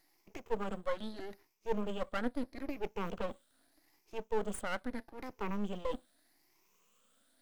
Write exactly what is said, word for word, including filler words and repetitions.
வீட்டுக்கு வரும் வழியில் என்னுடைய பணத்தை திருடி விட்டார்கள். இப்போது சாப்பிடக்கூட பணம் இல்லை.